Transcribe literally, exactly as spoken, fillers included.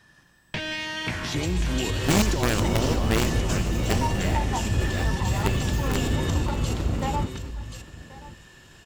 James Wood starring